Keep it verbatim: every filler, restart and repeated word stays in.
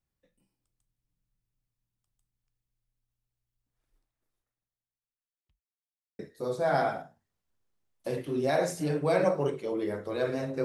O sea, estudiar sí es bueno porque obligatoriamente